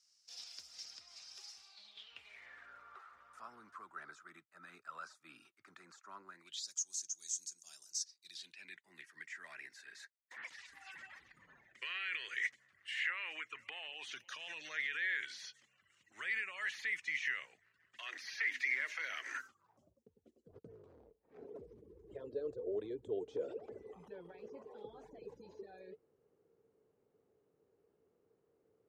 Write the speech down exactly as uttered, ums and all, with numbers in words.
Following program is rated M A L S V. It contains strong language, sexual situations, and violence. It is intended only for mature audiences. Finally, show with the balls to call it like it is. Rated R Safety Show on Safety F M. Countdown to audio torture. The Rated R Safety Show.